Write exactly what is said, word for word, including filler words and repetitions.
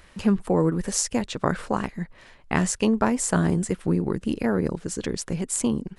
came forward with a sketch of our flyer, asking by signs if we were the aerial visitors they had seen.